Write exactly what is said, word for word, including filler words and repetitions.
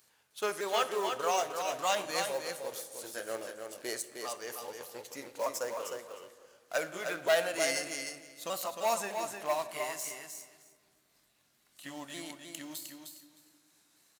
So if you want to draw, drawing wave force, since I don't know space, space, wave force of sixteen clock cycles, I will do it in binary. So suppose this clock is Q D, Q, Q,